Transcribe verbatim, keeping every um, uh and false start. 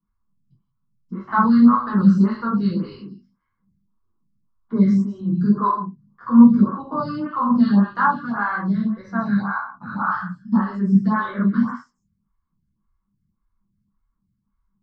Está bueno, pero es cierto que, que sí, que co- como que ocupo ir como que a la mitad para ya empezar a, a, a necesitar leer más.